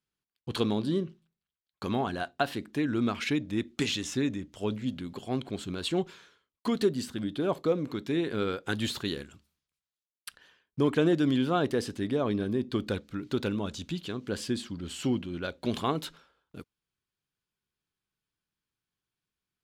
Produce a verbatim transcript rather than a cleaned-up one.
Autrement dit, comment elle a affecté le marché des P G C, des produits de grande consommation, côté distributeur comme côté euh, industriel. Donc l'année deux mille vingt était à cet égard une année total, totalement atypique, hein, placée sous le sceau de la contrainte.